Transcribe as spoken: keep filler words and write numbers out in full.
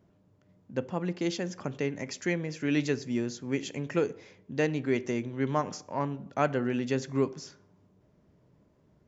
the publications contain extremist religious views which include denigrating remarks on other religious groups